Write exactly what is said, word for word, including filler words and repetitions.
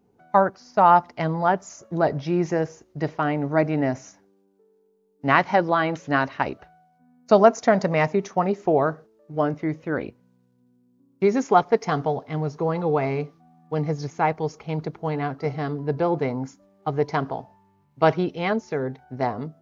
heart soft, and let's let Jesus define readiness. Not headlines, not hype. So let's turn to Matthew twenty-four, one through three. Jesus left the temple and was going away when his disciples came to point out to him the buildings of the temple. But he answered them,